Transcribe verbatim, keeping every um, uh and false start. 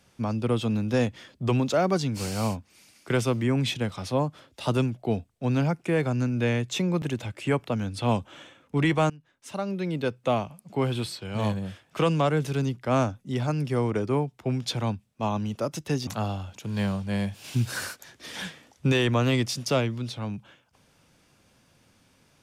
만들어줬는데 너무 짧아진 거예요. 그래서 미용실에 가서 다듬고 오늘 학교에 갔는데 친구들이 다 귀엽다면서 우리 반 사랑둥이 됐다고 해줬어요. 네네. 그런 말을 들으니까 이 한겨울에도 봄처럼 마음이 따뜻해지. 아 좋네요. 네. 네 만약에 진짜 이분처럼